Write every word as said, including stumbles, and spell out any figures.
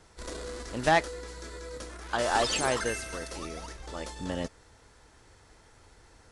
In fact, I, I tried this for a few, like, minutes.